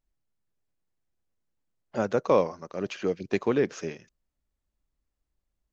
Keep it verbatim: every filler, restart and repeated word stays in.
Ah, d'accord. Donc, alors, tu joues avec tes collègues. C'est...